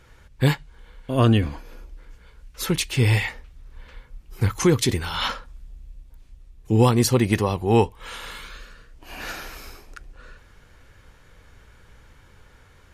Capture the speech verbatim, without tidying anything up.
에? 아니요. 솔직히 나 구역질이 나. 오한이 서리기도 하고